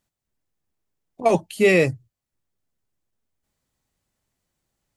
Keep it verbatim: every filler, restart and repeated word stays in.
Qual que é?